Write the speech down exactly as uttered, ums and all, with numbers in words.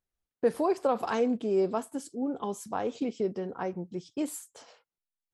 Bevor ich darauf eingehe, was das Unausweichliche denn eigentlich ist,